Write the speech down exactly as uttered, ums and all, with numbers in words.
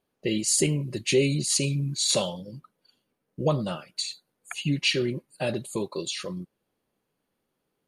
They sing the Jay Sean song "One Night", featuring added vocals from